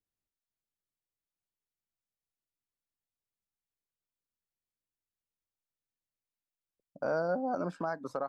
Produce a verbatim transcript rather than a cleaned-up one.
آه انا مش معاك بصراحه.